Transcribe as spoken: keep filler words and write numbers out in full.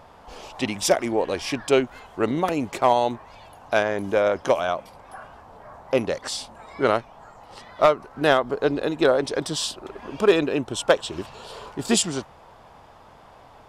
did exactly what they should do, remained calm, and uh, got out. Index, you know. Uh, now, and, and you know, and, and to put it in, in perspective, if this was a